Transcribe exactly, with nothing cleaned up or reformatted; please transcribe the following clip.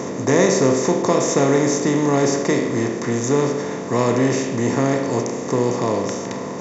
There is a food court selling steamed rice cake with preserved radish behind Otto's house